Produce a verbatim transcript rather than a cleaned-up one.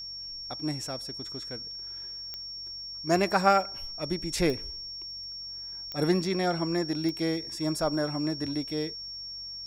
अपने हिसाब से कुछ कुछ कर दे। मैंने कहा अभी पीछे अरविंद जी ने और हमने दिल्ली के, सीएम साहब ने और हमने दिल्ली के